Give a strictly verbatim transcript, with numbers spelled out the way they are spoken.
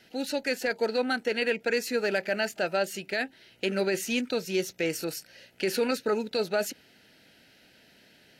puso que se acordó mantener el precio de la canasta básica en novecientos diez pesos, que son los productos básicos